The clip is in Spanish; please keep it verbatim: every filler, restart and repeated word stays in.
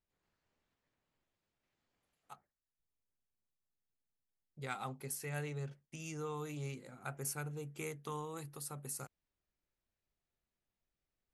A- Ya, aunque sea divertido y a pesar de que todo esto, a pesar